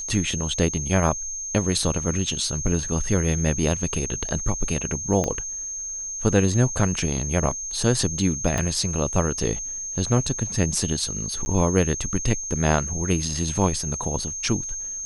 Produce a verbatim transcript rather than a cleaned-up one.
constitutional state in Europe, every sort of religious and political theory may be advocated and propagated abroad. For there is no country in Europe so subdued by any single authority as not to contain citizens who are ready to protect the man who raises his voice in the cause of truth,